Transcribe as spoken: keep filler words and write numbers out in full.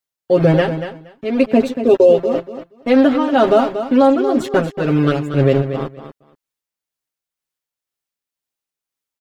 o dönem. Hem bir kaçık yolu oldu, hem de hala da kullandığım alışkanlıklarımın arasında benim.